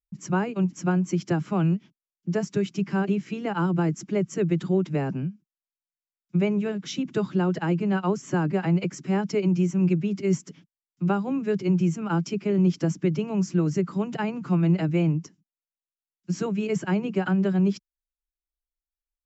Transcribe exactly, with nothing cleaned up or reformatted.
zweiundzwanzig davon, dass durch die K I viele Arbeitsplätze bedroht werden. Wenn Jörg Schieb doch laut eigener Aussage ein Experte in diesem Gebiet ist, warum wird in diesem Artikel nicht das bedingungslose Grundeinkommen erwähnt? So wie es einige andere nicht